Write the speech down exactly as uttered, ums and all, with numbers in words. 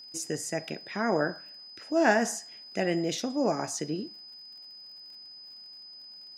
to the second power plus that initial velocity